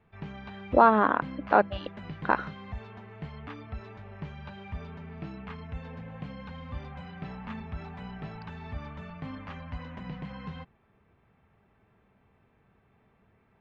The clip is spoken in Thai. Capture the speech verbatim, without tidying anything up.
ว่าตอนนี้ค่ะ